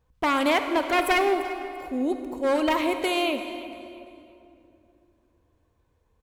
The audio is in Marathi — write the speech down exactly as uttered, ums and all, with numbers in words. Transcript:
पाण्यात नका जाऊ, खूप खोल आहे ते.